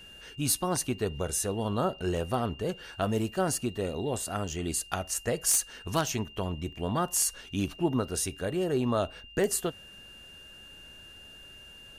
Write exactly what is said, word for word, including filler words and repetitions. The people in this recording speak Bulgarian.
Испанските Барселона, Леванте, американските Лос Анджелис Ацтекс, Вашингтон Дипломатс и в клубната си кариера има петстотин